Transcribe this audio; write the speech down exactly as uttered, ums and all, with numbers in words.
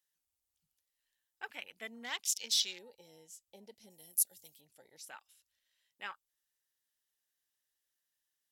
Okay, the next issue is independence or thinking for yourself. Now,